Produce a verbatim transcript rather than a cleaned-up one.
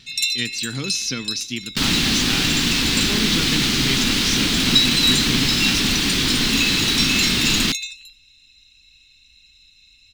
It's your host, Sober Steve, the podcast guy. Before we jump into today's episode, I want to make a brief thing to pass